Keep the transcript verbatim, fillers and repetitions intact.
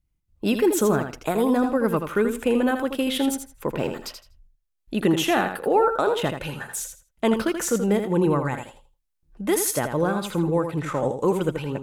You can select any number of approved payment applications for payment. You can check or uncheck payments and click Submit when you are ready. This step allows for more control over the payment